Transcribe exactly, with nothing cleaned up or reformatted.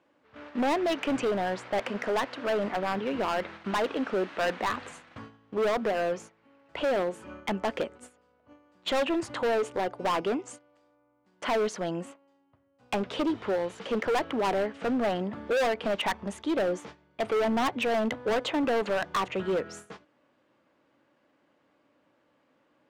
Man-made containers that can collect rain around your yard might include bird baths, wheelbarrows, pails, and buckets. Children's toys like wagons, tire swings, and kiddie pools can collect water from rain or can attract mosquitoes if they are not drained or turned over after use.